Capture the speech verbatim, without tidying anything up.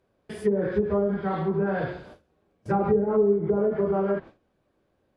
Czy to N K W D zabierały ich daleko, daleko.